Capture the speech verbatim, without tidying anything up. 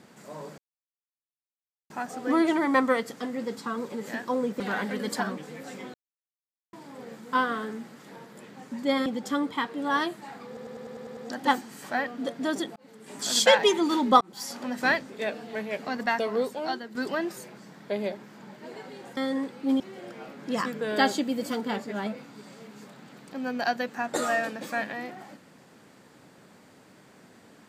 Oh. Possibly. We're going to remember it's under the tongue, and it's yeah. the only finger yeah, under the, the tongue. tongue. Um, then the tongue papillae. Not the front? Th those are, should back. be the little bumps. On the front? Yeah, right here. Or the back the ones? Root one? Oh, the root ones? Right here. And we need, yeah, the, that should be the tongue papillae. And then the other papillae on the front, right?